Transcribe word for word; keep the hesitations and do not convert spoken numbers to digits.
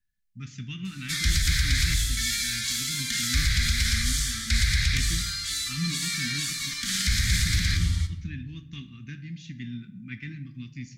بس بره انا عايز اقول لك الناس يعني تقريبا الصينيين او اليابانيين فاتوا عملوا قطر اللي هو اسمه قطر اللي هو الطلقه ده بيمشي بالمجال المغناطيسي.